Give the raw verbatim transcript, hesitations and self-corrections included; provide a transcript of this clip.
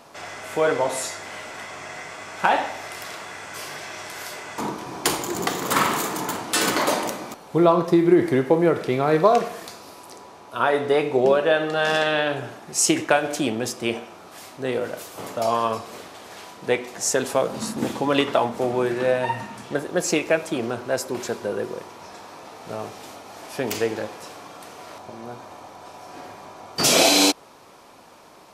for vask. Her. Hvor lang tid bruker du på mjølkinga, Ivar? Nei, det går en, eh, cirka en times tid. Det gjør det. Da, det, det kommer litt an på hvor... Eh, men, men cirka en time, det er stort sett det det går. Da fungerer det greit.